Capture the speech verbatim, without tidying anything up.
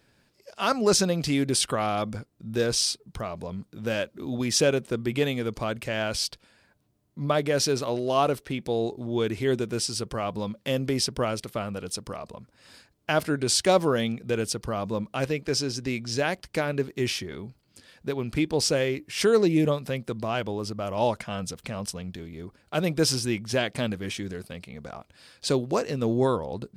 I'm listening to you describe this problem that we said at the beginning of the podcast. My guess is a lot of people would hear that this is a problem and be surprised to find that it's a problem. After discovering that it's a problem, I think this is the exact kind of issue that when people say, surely you don't think the Bible is about all kinds of counseling, do you? I think this is the exact kind of issue they're thinking about. So what in the world